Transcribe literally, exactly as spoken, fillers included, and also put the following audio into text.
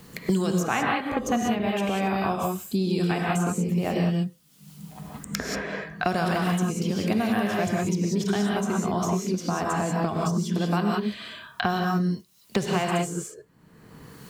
nur zweieinhalb Prozent Mehrwertsteuer auf die reinrassigen Pferde oder reinrassige Tiere generell. Ich weiß nicht, wie es mit nicht reinrassigen aussieht, das war jetzt halt bei uns nicht relevant. Ähm, das heißt, es ist